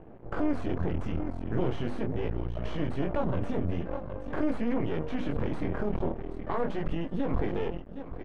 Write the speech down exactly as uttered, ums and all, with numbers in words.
科学会计、弱势训练、视觉档案建立、科学用眼知识培训科普 ，R G P 验配类。